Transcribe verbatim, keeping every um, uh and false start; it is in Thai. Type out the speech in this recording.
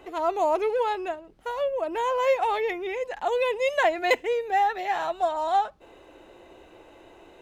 หาหมอทุกวันอ่ะถ้าหัวหน้าไล่ออกอย่างนี้จะเอาเงินที่ไหนไปให้แม่ไปหาหมอ